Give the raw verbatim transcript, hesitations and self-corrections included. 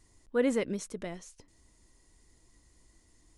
What is it, Mister Best?